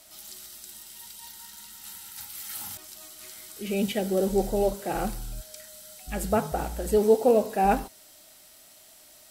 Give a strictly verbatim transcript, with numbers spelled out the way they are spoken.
Gente, agora eu vou colocar as batatas. Eu vou colocar